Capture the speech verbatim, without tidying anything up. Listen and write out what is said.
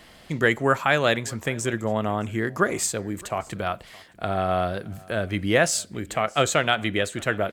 break, we're highlighting some things that are going on here at Grace. So we've talked about uh, uh, V B S. We've talked. Oh, sorry, not V B S. We talked about